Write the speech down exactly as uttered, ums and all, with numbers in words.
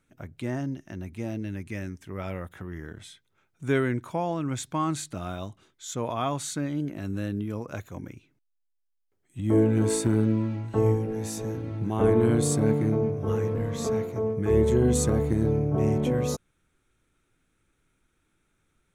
again and again and again throughout our careers. They're in call and response style, so I'll sing and then you'll echo me. Unison, unison, minor second, minor second, major second, major second.